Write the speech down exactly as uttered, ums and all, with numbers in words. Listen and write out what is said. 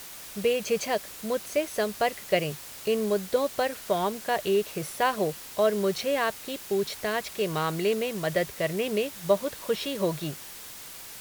बेझिझक मुझसे संपर्क करें, इन मुद्दों पर फ़ॉर्म का एक हिस्सा हो और मुझे आपकी पूछताछ के मामले में मदद करने में बहुत खुशी होगी।